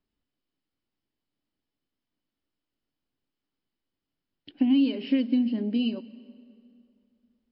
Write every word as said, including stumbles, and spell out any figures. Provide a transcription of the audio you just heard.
可能也是精神病有。